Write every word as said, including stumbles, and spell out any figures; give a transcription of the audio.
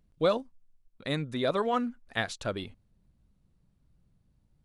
Well, and the other one? Asked Tubby.